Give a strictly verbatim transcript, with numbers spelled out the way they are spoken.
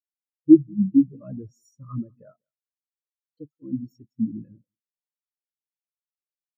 Début des grades Saramacca, quatre-vingt-dix-sept mille.